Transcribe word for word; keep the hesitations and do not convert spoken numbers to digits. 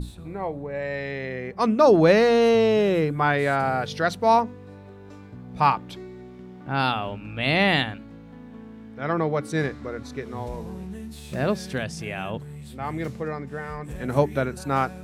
No way. Oh, no way. My uh, stress ball popped. Oh, man. I don't know what's in it, but it's getting all over me. That'll stress you out. Now I'm going to put it on the ground and hope that it's not